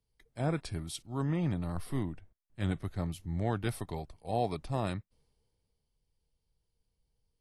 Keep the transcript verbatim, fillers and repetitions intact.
additives remain in our food, and it becomes more difficult all the time